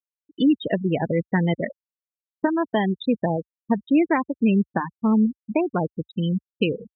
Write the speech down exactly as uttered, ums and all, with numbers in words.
each of the other senators. Some of them, she says, have geographic names back home they'd like to change too.